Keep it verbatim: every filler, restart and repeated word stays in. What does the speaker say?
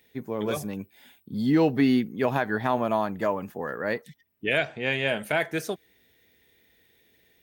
people are listening, you'll be you'll have your helmet on going for it, right? Yeah, yeah, yeah. In fact, this will